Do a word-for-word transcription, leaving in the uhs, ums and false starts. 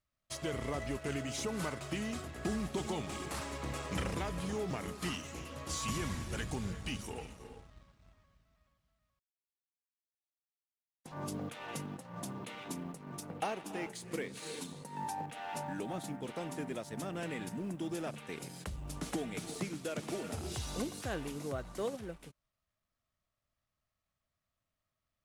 De Radio Televisión Martí punto com. Radio Martí, siempre contigo. Arte Express, lo más importante de la semana en el mundo del arte, con Exilda Arjona. Un saludo a todos los que